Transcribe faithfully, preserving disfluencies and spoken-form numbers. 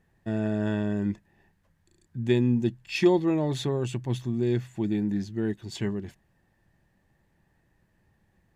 And then the children also are supposed to live within this very conservative